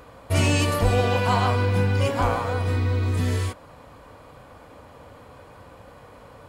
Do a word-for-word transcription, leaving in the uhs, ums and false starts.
Vi två hand i hand.